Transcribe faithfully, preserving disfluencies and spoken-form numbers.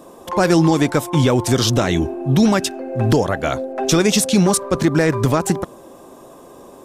Павел Новиков и я утверждаю, думать дорого. Человеческий мозг потребляет двадцать процентов